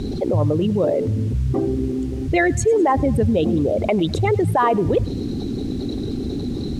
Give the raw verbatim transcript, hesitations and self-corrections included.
it normally would. There are two methods of making it, and we can't decide which